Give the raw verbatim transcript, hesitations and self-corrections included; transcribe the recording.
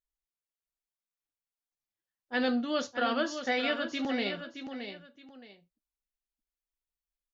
En ambdues proves feia de timoner.